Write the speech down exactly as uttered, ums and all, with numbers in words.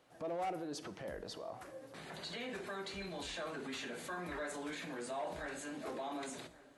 But a lot of it is prepared as well. Today, the Pro Team will show that we should affirm the resolution resolve President Obama's